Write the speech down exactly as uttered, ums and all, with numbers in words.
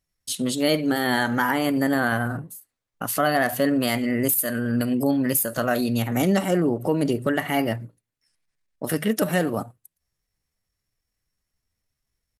مش مش جاي ما- معايا ان انا اتفرج على فيلم يعني لسه النجوم لسه طالعين، يعني مع انه حلو وكوميدي وكل حاجة وفكرته حلوة.